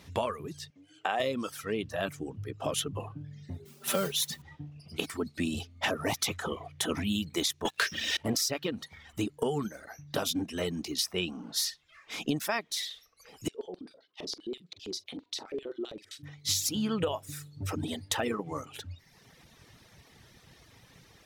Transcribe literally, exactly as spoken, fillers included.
Borrow it? I'm afraid that won't be possible. First, it would be heretical to read this book. And second, the owner doesn't lend his things. In fact, the owner has lived his entire life sealed off from the entire world.